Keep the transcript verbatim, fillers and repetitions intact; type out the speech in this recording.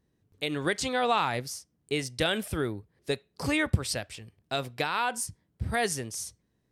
Enriching our lives is done through the clear perception of God's presence